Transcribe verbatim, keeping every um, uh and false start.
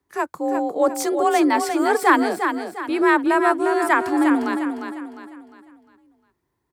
खाखौ अरजों गलायना सोर जानो? बे माब्लाबाबो जाथावनाय नङा।